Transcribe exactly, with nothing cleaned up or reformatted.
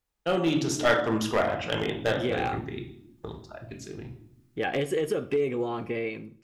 No need to start from scratch. I mean, that, yeah. that can be a little time consuming. Yeah, it's it's a big, long game